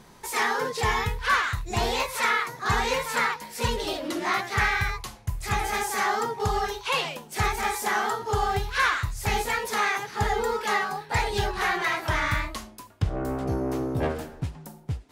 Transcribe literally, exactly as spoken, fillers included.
手掌哈，你一擦我一擦，清潔唔邋遢。擦擦手背，嘿，擦擦手背哈，細心擦去污垢，不要怕麻煩。